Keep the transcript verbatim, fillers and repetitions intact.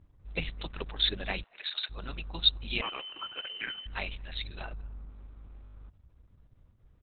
Esto proporcionará ingresos económicos y a esta ciudad.